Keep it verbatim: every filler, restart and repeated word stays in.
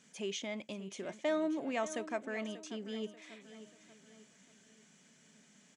into a film. We also cover any T V